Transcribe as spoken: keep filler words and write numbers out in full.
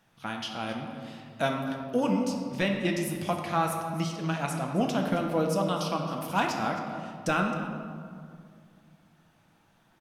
reinschreiben. Ähm, und wenn ihr diesen Podcast nicht immer erst am Montag hören wollt, sondern schon am Freitag, dann